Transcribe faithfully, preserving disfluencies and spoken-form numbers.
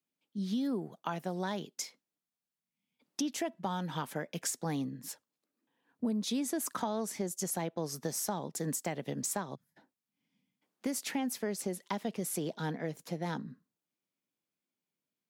You are the light. Dietrich Bonhoeffer explains, when Jesus calls his disciples the salt instead of himself, this transfers his efficacy on earth to them.